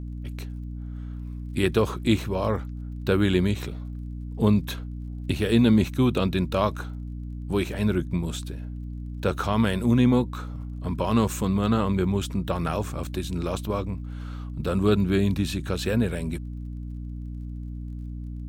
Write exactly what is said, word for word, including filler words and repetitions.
Jedoch ich war der Willi Michel und ich erinnere mich gut an den Tag, wo ich einrücken musste. Da kam ein Unimog am Bahnhof von Murnau und wir mussten dann auf, auf diesen Lastwagen und dann wurden wir in diese Kaserne reingebracht.